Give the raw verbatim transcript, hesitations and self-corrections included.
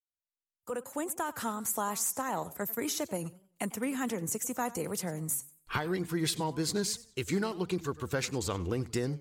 Go to quince.com slash style for free shipping and three sixty-five day returns. Hiring for your small business? If you're not looking for professionals on LinkedIn,